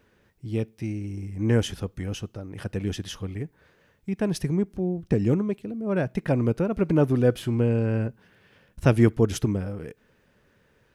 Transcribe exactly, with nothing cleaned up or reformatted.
γιατί νέος ηθοποιός όταν είχα τελειώσει τη σχολή. Ήταν η στιγμή που τελειώνουμε και λέμε: ωραία, τι κάνουμε τώρα, πρέπει να δουλέψουμε, θα βιοποριστούμε.